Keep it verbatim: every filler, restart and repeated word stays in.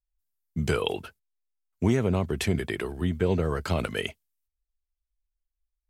Build. We have an opportunity to rebuild our economy.